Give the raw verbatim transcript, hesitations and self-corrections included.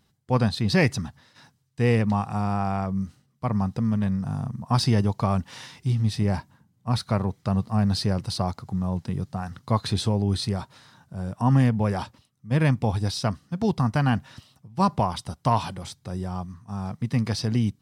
potenssiin seitsemän teema, ää, varmaan tämmöinen ää, asia, joka on ihmisiä askarruttanut aina sieltä saakka, kun me oltiin jotain kaksisoluisia ää, ameboja merenpohjassa. Me puhutaan tänään vapaasta tahdosta ja ää, mitenkä se liittyy